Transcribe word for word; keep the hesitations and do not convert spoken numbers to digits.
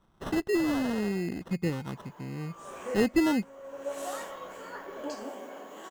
코드 세대여가지고 엘피는